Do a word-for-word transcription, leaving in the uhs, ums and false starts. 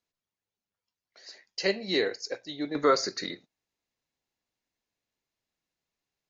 Ten years at the university.